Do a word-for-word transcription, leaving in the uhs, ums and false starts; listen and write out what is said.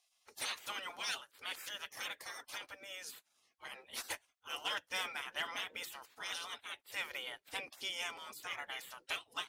Tax on your wallets. Make sure the credit card companies alert them that there might be some fraudulent activity at ten p m on Saturday, so don't let